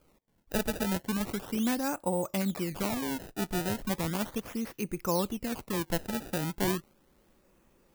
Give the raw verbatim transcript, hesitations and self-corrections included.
Έπεσε ανακοίνωσε σήμερα ο Έντριου Τζόουλς, υπουργός μετανάστευσης, υπηκότητας και υπεθέσεων